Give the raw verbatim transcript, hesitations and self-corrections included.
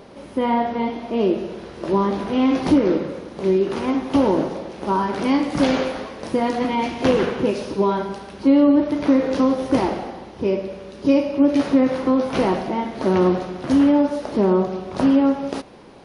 seven, eight, one and two, three and four, five and six, seven and eight, kicks one, two with the triple step, kick, kick with the triple step and toe, heel, toe, heel,